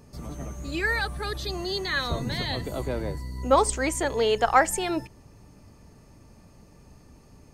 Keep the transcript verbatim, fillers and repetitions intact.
You're approaching me now, so, man. So, okay, okay, okay. Most recently, the R C M P